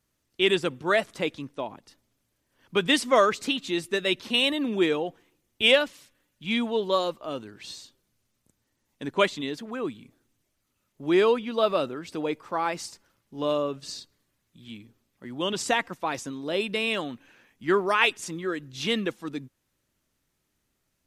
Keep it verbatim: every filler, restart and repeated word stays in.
It is a breathtaking thought. But this verse teaches that they can and will if you will love others. And the question is, will you? Will you love others the way Christ loves you? Are you willing to sacrifice and lay down your rights and your agenda for the